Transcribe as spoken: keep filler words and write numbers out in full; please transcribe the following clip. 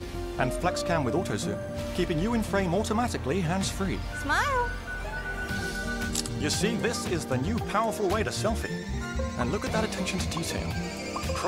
And FlexCam with AutoZoom, keeping you in frame automatically hands-free. Smile! You see, this is the new powerful way to selfie. And look at that attention to detail.